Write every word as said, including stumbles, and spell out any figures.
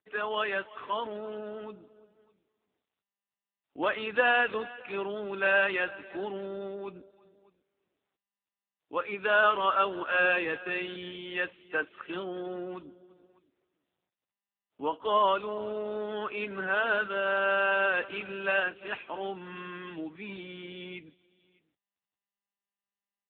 ويسخرون وإذا ذكروا لا يذكرون وإذا رأوا آية يستسخرون وقالوا إن هذا إلا سحر مبين